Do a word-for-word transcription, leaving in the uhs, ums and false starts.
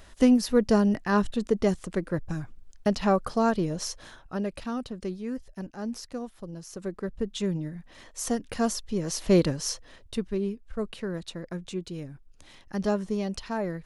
things were done after the death of Agrippa, and how Claudius, on account of the youth and unskilfulness of Agrippa Junior, sent Cuspius Fadus to be procurator of Judea, and of the entire